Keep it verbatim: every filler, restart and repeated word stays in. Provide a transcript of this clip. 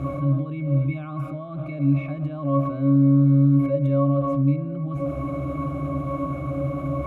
اضرب بعصاك الحجر فانفجرت منه